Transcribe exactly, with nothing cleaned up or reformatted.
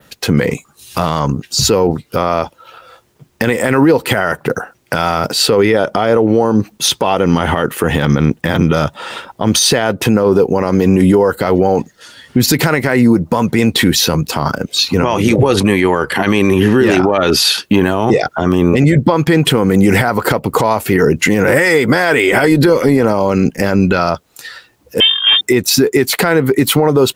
to me. Um, so, uh, and, and a real character. Uh, so yeah, I had a warm spot in my heart for him. And, and, uh, I'm sad to know that when I'm in New York, I won't, he was the kind of guy you would bump into sometimes, you know. Well, he was New York. I mean, he really yeah. was, you know. Yeah. I mean, and you'd bump into him and you'd have a cup of coffee or a drink, you know, hey, Matty, how you doing? You know, and, and, uh, it's, it's kind of, it's one of those